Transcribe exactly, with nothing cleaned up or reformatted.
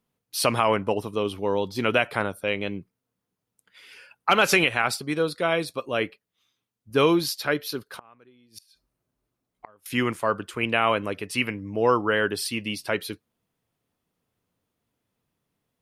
somehow in both of those worlds, you know, that kind of thing. And I'm not saying it has to be those guys, but like those types of comedies are few and far between now. And like, it's even more rare to see these types of